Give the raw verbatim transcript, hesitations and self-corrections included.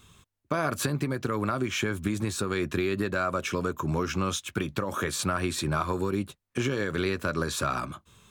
Pár centimetrov navyše v biznisovej triede dáva človeku možnosť pri troche snahy si nahovoriť, že je v lietadle sám.